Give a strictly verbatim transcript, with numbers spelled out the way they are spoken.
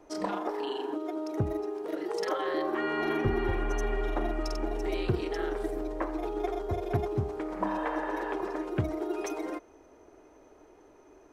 coffee was not big enough.